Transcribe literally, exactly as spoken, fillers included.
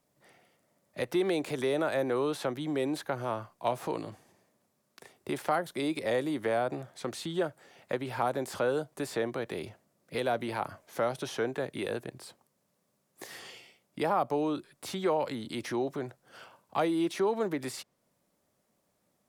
at det med en kalender er noget, som vi mennesker har opfundet. Det er faktisk ikke alle i verden, som siger, at vi har den tredje december i dag, eller at vi har første søndag i advent. Jeg har boet ti år i Etiopien, og i Etiopien vil det sige,